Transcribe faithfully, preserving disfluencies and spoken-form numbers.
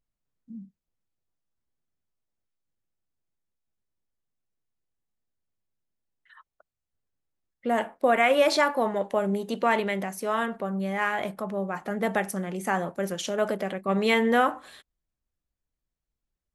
Claro, por ahí ella como por mi tipo de alimentación, por mi edad, es como bastante personalizado. Por eso yo lo que te recomiendo